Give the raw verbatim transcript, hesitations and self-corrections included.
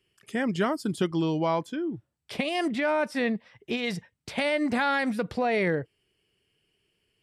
Cam Johnson took a little while too. Cam Johnson is ten times the player